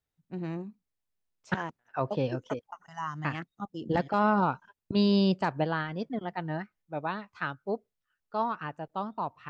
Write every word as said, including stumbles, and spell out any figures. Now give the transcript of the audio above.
อือฮึใช่โอเคโอเค ก็คือจะจับเวลาไหมค่ะอ่ะเอาบีบไหมแล้วก็มีจับเวลานิดนึงแล้วกันเนอะแบบว่าถามปุ๊บก็อาจจะต้องตอบภ